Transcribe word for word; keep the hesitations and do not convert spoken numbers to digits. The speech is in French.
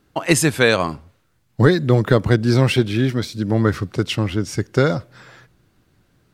S F R. Oui, donc après dix ans chez G E, je me suis dit, bon, bah, il faut peut-être changer de secteur.